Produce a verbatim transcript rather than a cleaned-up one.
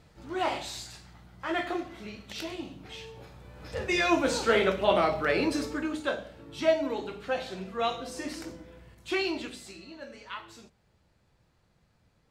Rest and a complete change. The overstrain upon our brains has produced a general depression throughout the system. Change of scene and the absence